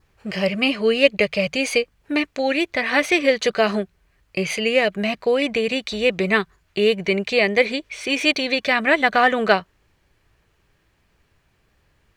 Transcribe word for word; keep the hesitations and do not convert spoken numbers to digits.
घर में हुई एक डकैती से मैं पूरी तरह से हिल चुका हूँ, इसलिए अब मैं कोई देरी किए बिना एक दिन के अंदर ही सी सी टी वी कैमरा लगा लूंगा।